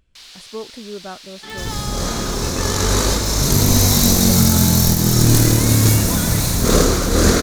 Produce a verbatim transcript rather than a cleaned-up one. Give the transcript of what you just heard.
I spoke to you about those children.